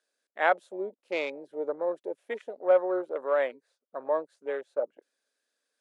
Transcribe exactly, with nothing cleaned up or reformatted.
Absolute kings were the most efficient levelers of ranks amongst their subjects.